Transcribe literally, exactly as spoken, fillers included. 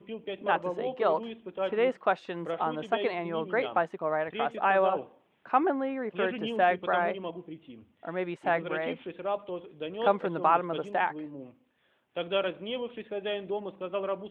not to say guilt, today's questions on the second annual Great Bicycle Ride Across Iowa, commonly referred to SAGBRAI, or maybe SAGBRAI, come from the bottom of the stack.